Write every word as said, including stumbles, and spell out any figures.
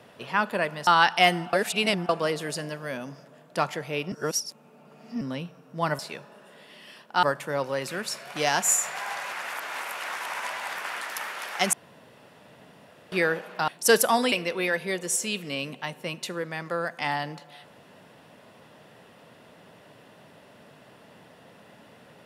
How could I miss? Uh, and trailblazers in the room. Doctor Hayden, one of you. Uh, our trailblazers, yes. And here, uh, so it's only that we are here this evening, I think, to remember and